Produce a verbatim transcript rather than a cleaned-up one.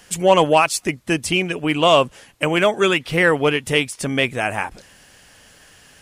just want to watch the, the team that we love, and we don't really care what it takes to make that happen.